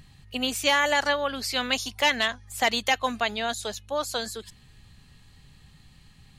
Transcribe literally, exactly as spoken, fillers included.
Iniciada la Revolución Mexicana, Sarita acompañó a su esposo en su